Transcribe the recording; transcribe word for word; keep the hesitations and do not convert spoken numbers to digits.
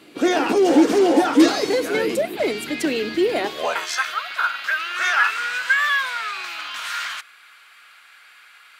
There's no difference between Pia and Shahana.